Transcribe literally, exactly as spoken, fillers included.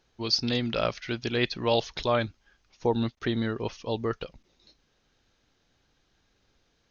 was named after the late Ralph Klein, former Premier of Alberta.